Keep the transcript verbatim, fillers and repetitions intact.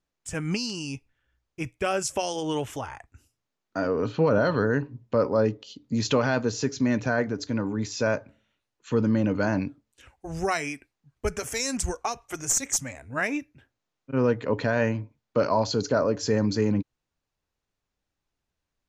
to me, it does fall a little flat. Uh, whatever, but like you still have a six-man tag that's going to reset for the main event. Right, but the fans were up for the six-man, right? They're like, okay, but also it's got like Sami Zayn and